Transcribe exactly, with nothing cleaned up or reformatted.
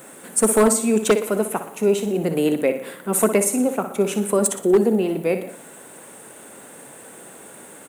So first you check for the fluctuation in the nail bed. Now for testing the fluctuation, first hold the nail bed